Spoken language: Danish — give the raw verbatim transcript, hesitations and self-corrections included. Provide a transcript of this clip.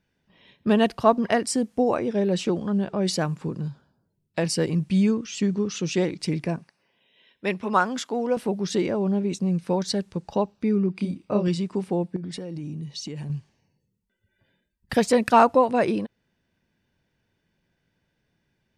Men at kroppen altid bor i relationerne og i samfundet. Altså en biopsykosocial tilgang. Men på mange skoler fokuserer undervisningen fortsat på krop, biologi og risikoforebyggelse alene, siger han. Christian Gravgaard var en